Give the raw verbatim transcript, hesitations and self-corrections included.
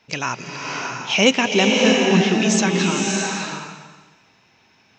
geladen. Helga Lemke und Luisa Kran.